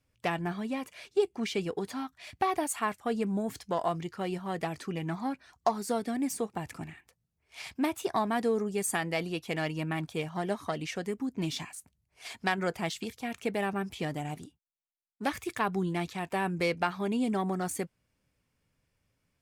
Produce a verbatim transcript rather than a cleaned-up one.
در نهایت یک گوشه اتاق بعد از حرفهای مفت با آمریکایی‌ها در طول نهار آزادانه صحبت کنند. متی آمد و روی صندلی کناری من که حالا خالی شده بود نشست. من را تشویق کرد که بروم پیاده روی. وقتی قبول نکردم به بهانه نامناسب